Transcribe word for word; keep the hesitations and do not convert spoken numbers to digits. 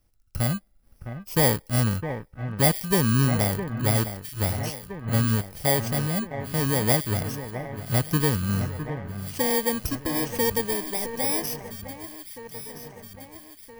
Huh? So, Annie, what do they mean by white rice? When you call someone, hey, you're white rice, what do they mean? So when people say the word white rice,